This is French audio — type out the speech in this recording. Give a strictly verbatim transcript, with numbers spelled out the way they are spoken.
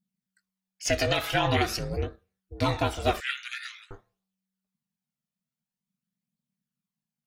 C'est un affluent de la Sémoule, donc un sous-affluent de la Garonne.